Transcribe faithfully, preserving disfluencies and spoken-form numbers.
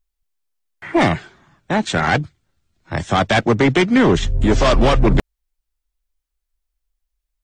Huh. That's odd. I thought that would be big news. You thought what would be